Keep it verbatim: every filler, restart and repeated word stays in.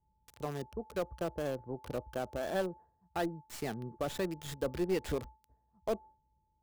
strony tu kropka p w kropka p l. Alicja Mikłaszewicz, dobry wieczór. Od